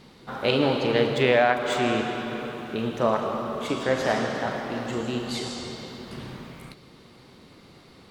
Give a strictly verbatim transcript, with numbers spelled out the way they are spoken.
È inutile girarci intorno, ci presenta il giudizio.